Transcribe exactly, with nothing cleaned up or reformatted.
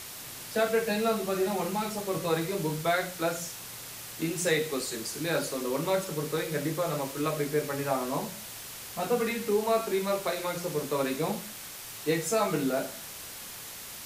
chapter ten ல வந்து பாத்தீங்கன்னா one மார்க்ஸ் பொறுத்த வரைக்கும் book back plus inside questions இல்லையா சோ அந்த one மார்க்ஸ் பொறுத்த வரைக்கும் கண்டிப்பா நம்ம ஃபுல்லா ப்ரிப்பேர் பண்ணி தான் ஆகணும் மத்தபடி two mark three mark five marks பொறுத்த வரைக்கும் எக்ஸாம்பிள்ல